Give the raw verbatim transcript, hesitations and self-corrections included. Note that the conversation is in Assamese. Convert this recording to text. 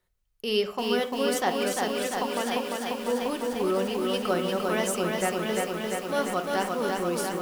এই সময়ত মোৰ ছাত্ৰ-ছাত্ৰীসকলে বহুত পুৰণি বুলি গণ্য কৰা চিন্তা কৰি মই হতাশ হৈ পৰিছোঁ।